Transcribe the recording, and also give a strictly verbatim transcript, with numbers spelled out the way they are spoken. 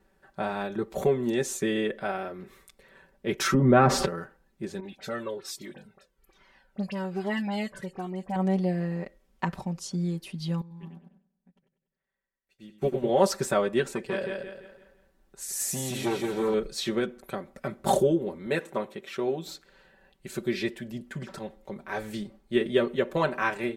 Euh, le premier, c'est euh, A true master is an eternal student. Donc un vrai maître est un éternel euh, apprenti, étudiant. Puis pour moi, ce que ça veut dire, c'est que euh, si, je veux, si je veux être comme un pro ou un maître dans quelque chose, il faut que j'étudie tout le temps, comme à vie. Il n'y a, a, a pas un arrêt.